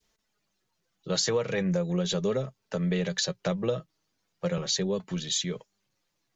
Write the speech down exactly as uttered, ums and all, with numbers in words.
La seua renda golejadora també era acceptable per a la seua posició.